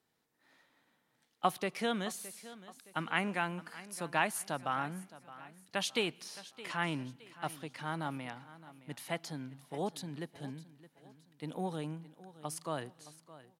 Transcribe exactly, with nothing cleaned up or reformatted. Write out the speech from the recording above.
Auf der Kirmes, am Eingang zur Geisterbahn, da steht kein Afrikaner mehr mit fetten, roten Lippen, den Ohrring aus Gold.